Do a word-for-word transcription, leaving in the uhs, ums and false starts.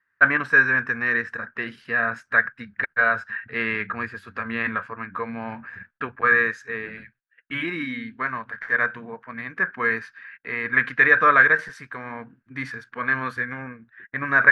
También ustedes deben tener estrategias, tácticas, eh, como dices tú también, la forma en cómo tú puedes eh, ir y, bueno, atacar a tu oponente, pues eh, le quitaría toda la gracia, así como dices, ponemos en un, en una